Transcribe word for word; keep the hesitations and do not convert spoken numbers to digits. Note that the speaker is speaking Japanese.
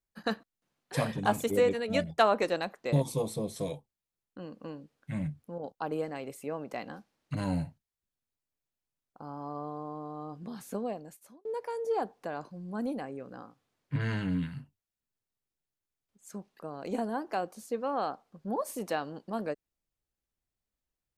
ちゃんとあ、姿勢でね、言ったわけじゃなくて、そうそうそうそうんうん、う。うん。もうありえないですよみたいな。うん。あー、まあそうやな。そんな感じやったらほんまにないよな。うん。そっか。いや、なんか私は、もしじゃあ、万が